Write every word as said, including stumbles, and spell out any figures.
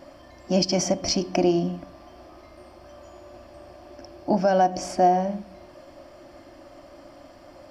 Ještě se přikryj. Uveleb se